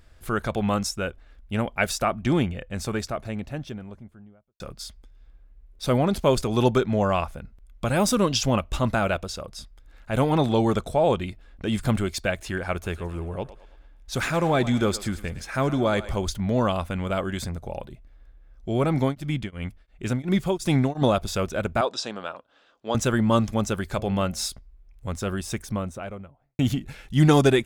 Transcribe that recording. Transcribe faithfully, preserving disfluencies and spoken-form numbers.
for a couple months that, you know, I've stopped doing it. And so they stopped paying attention and looking for new episodes. So I wanted to post a little bit more often, but I also don't just want to pump out episodes. I don't want to lower the quality that you've come to expect here at How to Take Over the World. So how do I do those two things? How do I post more often without reducing the quality? Well, what I'm going to be doing is I'm going to be posting normal episodes at about the same amount. Once every month, once every couple months, once every six months, I don't know. You know that it